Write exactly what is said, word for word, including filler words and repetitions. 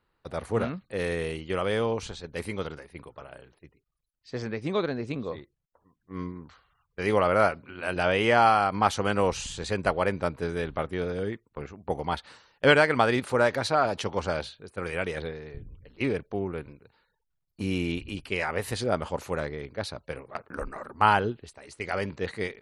Qatar fuera. Uh-huh. Eh, y yo la veo sesenta y cinco treinta y cinco para el City. ¿sesenta y cinco treinta y cinco? Sí. Mm, te digo la verdad, la, la veía más o menos sesenta cuarenta antes del partido de hoy, pues un poco más. Es verdad que el Madrid fuera de casa ha hecho cosas extraordinarias, eh, el Liverpool, en, y, y que a veces se da mejor fuera que en casa, pero lo normal, estadísticamente, es que